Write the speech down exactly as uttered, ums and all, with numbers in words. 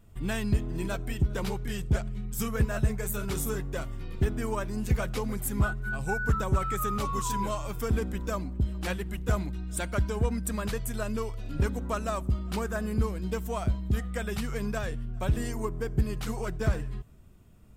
Nine ninapita mopita zuwe na lengesa no sweta baby walinjika tomu ntima ahope tawakese no kushima ofele pitamu nalipitamu sakato wo mtima ndetila no ndekupa love more than you know ndefwa dikale you and I pali we baby ni do or die.